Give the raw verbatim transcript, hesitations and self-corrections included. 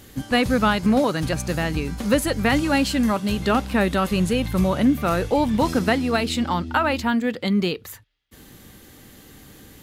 They provide more than just a value. Visit valuation rodney dot co dot n z for more info or book a valuation on oh eight hundred in depth.